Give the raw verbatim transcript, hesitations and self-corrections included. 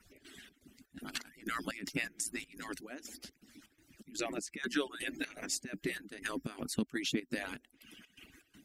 Uh, he normally attends the Northwest. He was on the schedule and uh, stepped in to help out, so appreciate that.